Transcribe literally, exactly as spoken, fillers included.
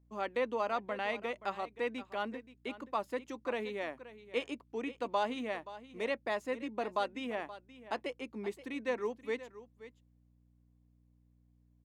ਤੁਹਾਡੇ ਦੁਆਰਾ ਬਣਾਏ ਗਏ ਅਹਾਤੇ ਦੀ ਕੰਧ ਇੱਕ ਪਾਸੇ ਝੁਕ ਰਹੀ ਹੈ। ਇਹ ਇੱਕ ਪੂਰੀ ਤਬਾਹੀ ਹੈ, ਮੇਰੇ ਪੈਸੇ ਦੀ ਬਰਬਾਦੀ ਹੈ ਅਤੇ ਇੱਕ ਮਿਸਤਰੀ ਦੇ ਰੂਪ ਵਿੱਚ